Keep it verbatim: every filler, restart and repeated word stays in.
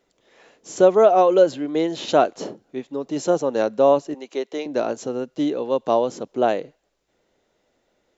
Several outlets remain shut with notices on their doors indicating the uncertainty over power supply